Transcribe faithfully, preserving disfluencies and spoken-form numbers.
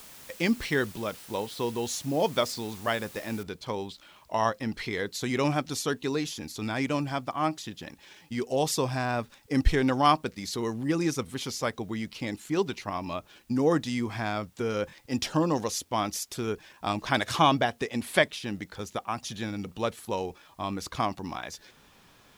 impaired blood flow. So those small vessels right at the end of the toes are impaired. So you don't have the circulation. So now you don't have the oxygen. You also have impaired neuropathy. So it really is a vicious cycle where you can't feel the trauma, nor do you have the internal response to um, kind of combat the infection because the oxygen and the blood flow um, is compromised.